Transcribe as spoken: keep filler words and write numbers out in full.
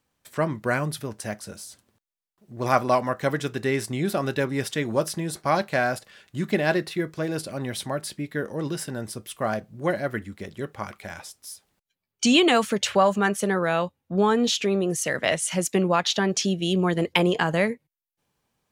from Brownsville, Texas. We'll have a lot more coverage of the day's news on the W S J What's News podcast. You can add it to your playlist on your smart speaker or listen and subscribe wherever you get your podcasts. Do you know for twelve months in a row, one streaming service has been watched on T V more than any other?